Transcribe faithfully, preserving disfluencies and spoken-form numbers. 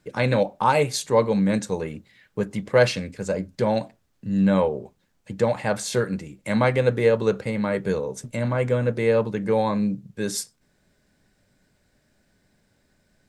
I know I struggle mentally with depression because I don't know. I don't have certainty. Am I going to be able to pay my bills? Am I going to be able to go on this